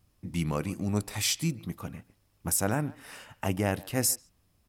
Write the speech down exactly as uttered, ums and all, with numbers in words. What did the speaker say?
بیماری اونو تشدید میکنه. مثلا اگر کس